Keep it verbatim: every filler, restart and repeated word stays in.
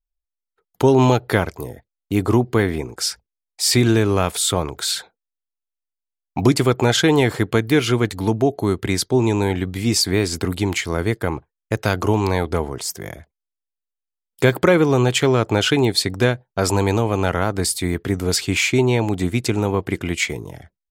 Пол Маккартни и группа Wings. Silly Love Songs. Быть в отношениях и поддерживать глубокую, преисполненную любви связь с другим человеком — это огромное удовольствие. Как правило, начало отношений всегда ознаменовано радостью и предвосхищением удивительного приключения.